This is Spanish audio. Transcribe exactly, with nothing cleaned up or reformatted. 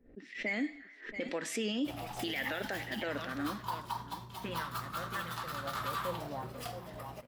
¿sí? De por sí, y la torta es la torta, ¿no? Sí, no, la torta no se negocia, es el